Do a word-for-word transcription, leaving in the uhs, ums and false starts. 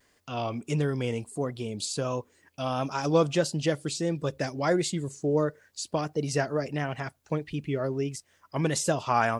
um, in the remaining four games. So um, I love Justin Jefferson, but that wide receiver four spot that he's at right now in half point P P R leagues, I'm going to sell high on